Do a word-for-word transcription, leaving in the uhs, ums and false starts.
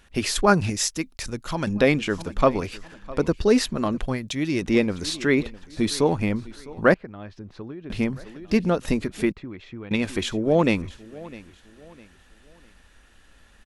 He swung his stick to the common danger of the public, but the policeman on point duty at the end of the street, who saw him, recognized and saluted him, did not think it fit to issue any official warning.